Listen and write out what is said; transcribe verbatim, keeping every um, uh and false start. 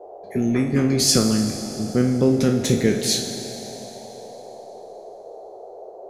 illegally selling Wimbledon tickets.